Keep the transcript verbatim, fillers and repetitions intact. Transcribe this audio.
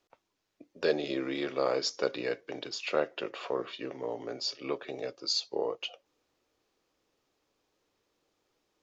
Then he realized that he had been distracted for a few moments looking at the sword.